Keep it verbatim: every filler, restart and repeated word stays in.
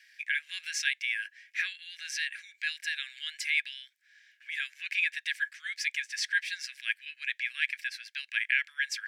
I love this idea. How old is it? Who built it on one table? You know, looking at the different groups, it gives descriptions of, like, what would it be like if this was built by Aberrants or